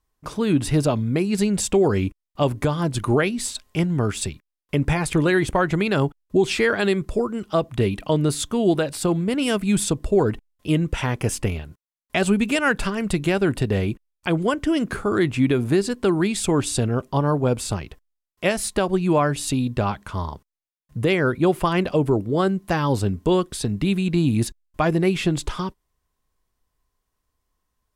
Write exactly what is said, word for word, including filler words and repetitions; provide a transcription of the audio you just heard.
includes his amazing story of God's grace and mercy. And Pastor Larry Spargimino will share an important update on the school that so many of you support in Pakistan. As we begin our time together today, I want to encourage you to visit the Resource Center on our website, S W R C dot com. There, you'll find over one thousand books and D V Ds by the nation's top